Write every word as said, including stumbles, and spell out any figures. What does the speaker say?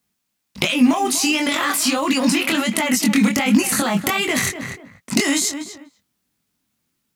De emotie en de ratio die ontwikkelen we tijdens de puberteit niet gelijktijdig. Dus